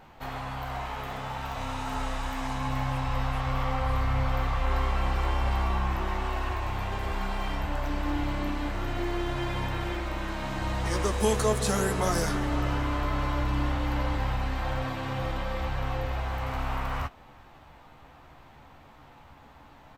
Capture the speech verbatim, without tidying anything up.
In the book of Jeremiah,